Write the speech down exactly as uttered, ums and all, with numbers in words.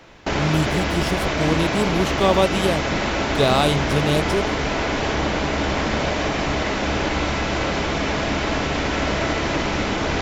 मिगी किश फकोने दी मुश्क आवा दी ऐ। क्या इंजनै च